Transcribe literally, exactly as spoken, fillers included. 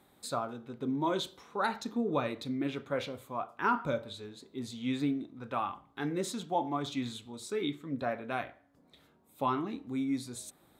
decided that the most practical way to measure pressure for our purposes is using the dial. And this is what most users will see from day to day. Finally, we use this